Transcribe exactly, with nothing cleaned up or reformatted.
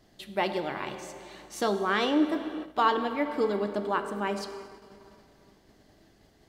regular ice. So line the bottom of your cooler with the blocks of ice